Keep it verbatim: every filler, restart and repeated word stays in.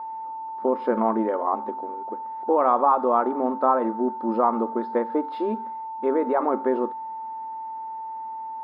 forse non rilevante comunque. Ora vado a rimontare il V U P usando questa F C e vediamo il peso